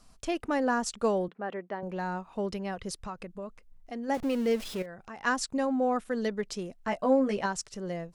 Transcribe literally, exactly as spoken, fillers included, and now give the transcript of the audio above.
"Take my last gold," muttered Danglars, holding out his pocketbook, "and let me live here. I ask no more for liberty. I only ask to live."